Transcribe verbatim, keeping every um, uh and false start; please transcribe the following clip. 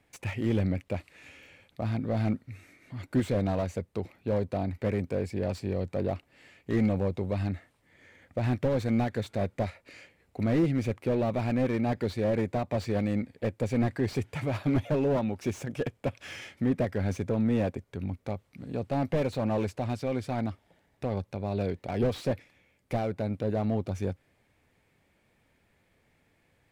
sitä ilmettä. Vähän, vähän kyseenalaistettu joitain perinteisiä asioita ja innovoitu vähän, vähän toisen näköistä, että kun me ihmisetkin ollaan vähän erinäköisiä, eri tapaisia, niin että se näkyy sitten vähän meidän luomuksissakin, että mitäköhän sitten on mietitty, mutta jotain persoonallistahan se olisi aina toivottavaa löytää, jos se käytäntö ja muut asiat